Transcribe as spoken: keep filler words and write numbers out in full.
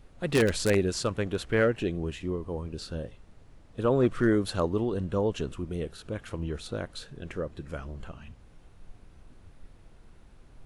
I dare say it is something disparaging which you are going to say. It only proves how little indulgence we may expect from your sex, interrupted Valentine.